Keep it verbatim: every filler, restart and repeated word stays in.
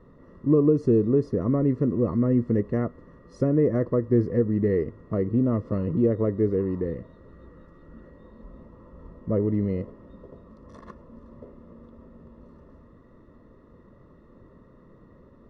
Look, listen, listen. I'm not even. Look, I'm not even a cap. Sunday act like this every day. Like, he not fronting. He act like this every day. Like, what do you mean?